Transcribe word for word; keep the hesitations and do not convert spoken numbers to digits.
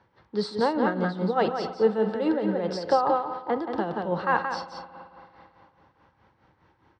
The snowman is white with a blue and red scarf and a purple hat.